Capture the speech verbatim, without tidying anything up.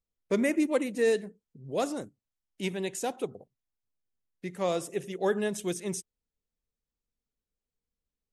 But maybe what he did wasn't even acceptable, because if the ordinance was instituted